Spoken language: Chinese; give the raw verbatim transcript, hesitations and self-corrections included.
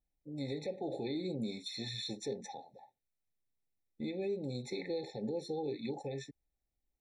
你人家不回应你其实是正常的，因为你这个很多时候有可能是